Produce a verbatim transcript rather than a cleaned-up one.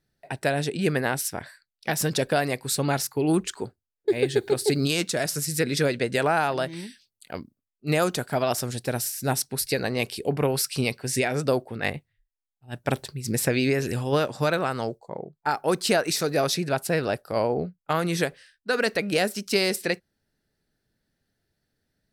A teraz, že ideme na svah. Ja som čakala nejakú somárskú lúčku. Hej, že proste niečo. Ja som síce lyžovať vedela, ale mm. neočakávala som, že teraz nás pustia na nejaký obrovský nejakú zjazdovku, ne. Ale prd, my sme sa vyviezli hore, hore lanovkou. A odtiaľ išlo ďalších dvadsať vlekov. A oni, že dobre, tak jazdite, stretnite